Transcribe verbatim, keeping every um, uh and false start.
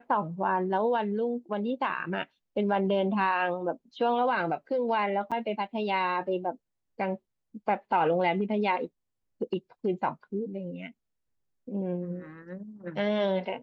สองวันแล้ววันรุ่งวันที่สามอ่ะเป็นวันเดินทางแบบช่วงระหว่างแบบครึ่งวันแล้วค่อยไปพัทยาไปแบบกลางแบบต่อโรงแรมที่พัทยาอีกอีกคืนสองคืนอะไรอย่างเงี้ยอืมอ่าอ่าแต่